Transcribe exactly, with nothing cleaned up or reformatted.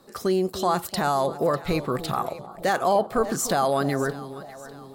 clean cloth towel or paper towel. That all-purpose towel on your